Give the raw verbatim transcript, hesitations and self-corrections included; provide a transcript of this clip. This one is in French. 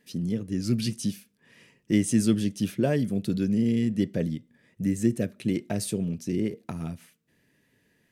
finir des objectifs. Et ces objectifs-là, ils vont te donner des paliers, des étapes clés à surmonter, à